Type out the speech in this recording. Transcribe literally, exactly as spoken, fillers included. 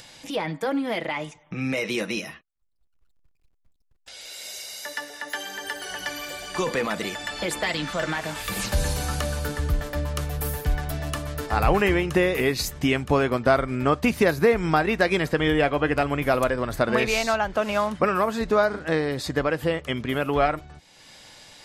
Y Antonio Herraiz. Mediodía. COPE Madrid. Estar informado. A la una y veinte es tiempo de contar noticias de Madrid aquí en este Mediodía COPE. ¿Qué tal, Mónica Álvarez? Buenas tardes. Muy bien, hola, Antonio. Bueno, nos vamos a situar, eh, si te parece, en primer lugar